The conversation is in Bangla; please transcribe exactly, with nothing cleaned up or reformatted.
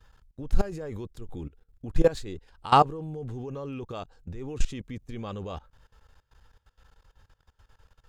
কোথায় যায় গোত্রকুল, উঠে আসে আব্রহ্ম ভুবনল্লোকা দেবর্ষি পিতৃমানবাঃ।